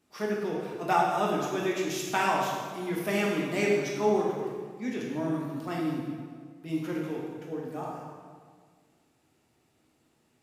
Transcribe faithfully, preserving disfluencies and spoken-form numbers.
critical about others, whether it's your spouse, in your family, neighbors, co-workers, you're just murmuring, complaining, being critical toward God.